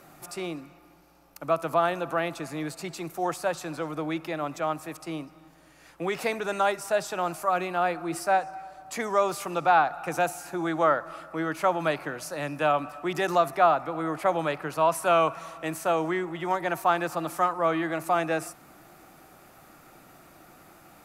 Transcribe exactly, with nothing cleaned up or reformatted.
fifteen, about the vine and the branches, and he was teaching four sessions over the weekend on John fifteen. When we came to the night session on Friday night, we sat two rows from the back, because that's who we were. We were troublemakers, and um, we did love God, but we were troublemakers also, and so we, you weren't gonna find us on the front row, you were gonna find us